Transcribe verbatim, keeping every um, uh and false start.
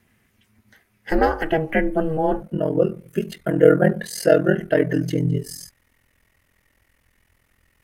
Hanna attempted one more novel, which underwent several title changes.